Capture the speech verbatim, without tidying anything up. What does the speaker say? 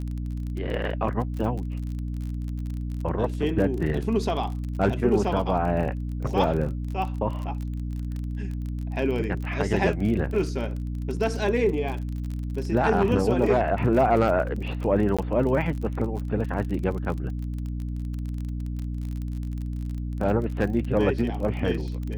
ياه قربت أوي، قربت ألفين بجد يعني. ألفين وسبعة ألفين وسبعة صح فعلا صح صح صح حلوه دي كانت بس حاجة حلو جميلة. السؤال بس ده سؤالين يعني بس انت عايز لا من غير احنا قلنا سؤالين بقى احنا لا لا مش سؤالين، هو سؤال واحد بس انا قلت لك عايز اجابة كاملة، فانا مستنيك. يلا ماشي اديني يا عم سؤال حلو ماشي بقى. ماشي